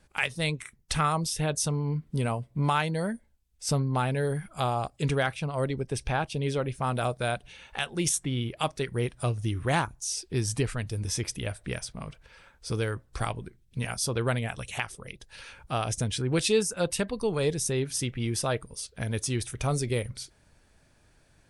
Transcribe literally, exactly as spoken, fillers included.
I think Tom's had some, you know, minor, some minor uh, interaction already with this patch, and he's already found out that at least the update rate of the rats is different in the sixty F P S mode. So they're probably, yeah, so they're running at like half rate, uh, essentially, which is a typical way to save C P U cycles, and it's used for tons of games.